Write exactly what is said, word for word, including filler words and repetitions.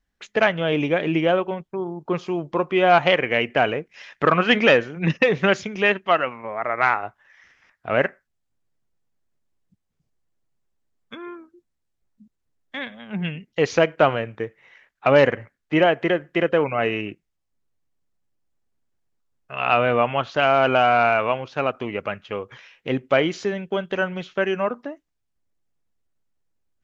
extraño ahí liga- ligado con su, con su propia jerga y tal, ¿eh? Pero no es inglés, no es inglés para, para nada. A ver. Mm, mm, mm, exactamente. A ver, tira, tira, tírate uno ahí. A ver, vamos a la, vamos a la tuya, Pancho. ¿El país se encuentra en el hemisferio norte?